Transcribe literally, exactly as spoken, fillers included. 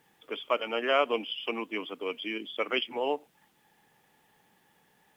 que es fan allà doncs, són útils a tots i serveix molt